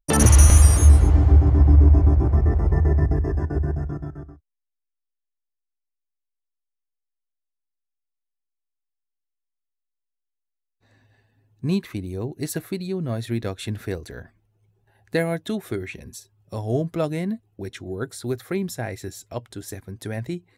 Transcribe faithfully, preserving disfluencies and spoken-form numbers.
Neat Video is a video noise reduction filter. There are two versions, a home plugin which works with frame sizes up to seven twenty